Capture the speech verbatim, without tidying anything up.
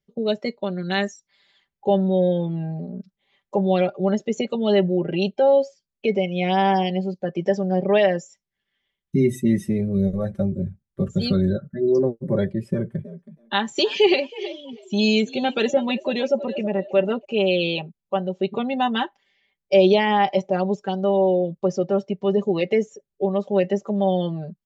¿Jugaste con unas como, mm, como una especie como de burritos que tenían en sus patitas unas ruedas? Sí, sí, sí, jugué bastante. Por Sí. casualidad tengo uno por aquí cerca. ¿Ah, sí? Sí, es que me parece muy curioso porque me recuerdo que cuando fui con mi mamá, ella estaba buscando, pues, otros tipos de juguetes, unos juguetes como